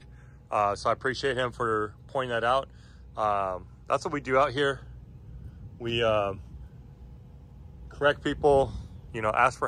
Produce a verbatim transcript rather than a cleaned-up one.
Uh, so I appreciate him for pointing that out. Um, that's what we do out here. We um, correct people, you know, ask for